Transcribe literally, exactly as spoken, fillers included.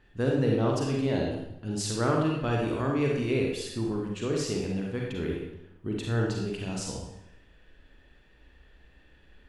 Then they mounted again, and surrounded by the army of the apes who were rejoicing in their victory, returned to the castle.